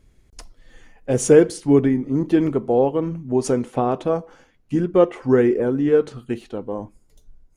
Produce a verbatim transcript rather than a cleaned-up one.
Er selbst wurde in Indien geboren, wo sein Vater Gilbert Ray Elliot Richter war.